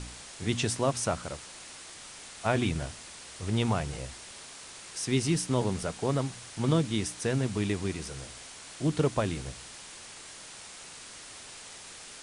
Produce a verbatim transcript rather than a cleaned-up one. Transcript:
Вячеслав Сахаров. Алина. Внимание! В связи с новым законом многие сцены были вырезаны. Утро Полины.